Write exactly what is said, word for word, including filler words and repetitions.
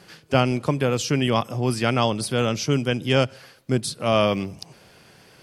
dann kommt ja das schöne Hosianna und es wäre dann schön, wenn ihr mit ähm,